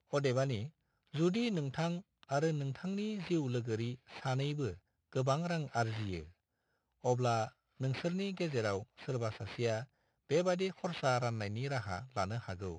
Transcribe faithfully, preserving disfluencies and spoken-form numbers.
अदेबानि जुदि नोंथां आरो नोंथांनि जिउ लोगोरि सानैबो गोबां रां आरजियो, अब्ला नोंसोरनि गेजेराव सोरबा सासेया बेबादि खरसा राननायनि राहा लानो हागौ।